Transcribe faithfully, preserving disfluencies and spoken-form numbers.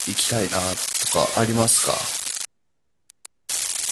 行きたいなとかありますか？